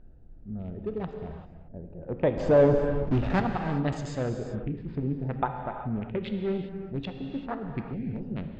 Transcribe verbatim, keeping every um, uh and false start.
No, it did last time. There we go. Okay, so we have our necessary bits and pieces, so we need to head back to that communication room, which I think we found at the beginning, wasn't it?